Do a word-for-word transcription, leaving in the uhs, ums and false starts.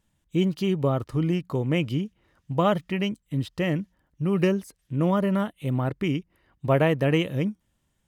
ᱤᱧ ᱠᱤ ᱵᱟᱨ ᱛᱷᱩᱞᱤ ᱠᱚ ᱢᱮᱜᱜᱤ ᱵᱟᱨ ᱴᱤᱲᱤᱡ ᱤᱱᱥᱴᱮᱞ ᱱᱩᱰᱞᱮᱥ ᱱᱚᱣᱟ ᱨᱮᱱᱟᱜ ᱮᱢ ᱟᱨ ᱯᱤ ᱵᱟᱰᱟᱭ ᱫᱟᱲᱮᱭᱟᱜᱼᱟᱧ?